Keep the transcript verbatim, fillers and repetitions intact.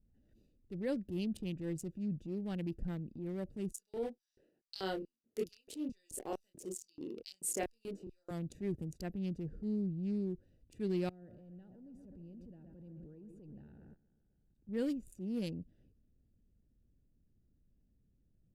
The real game changer is if you do want to become irreplaceable, um, the game changer is authenticity and stepping into your own truth and stepping into who you truly are, and not only stepping into that, but embracing that. Really seeing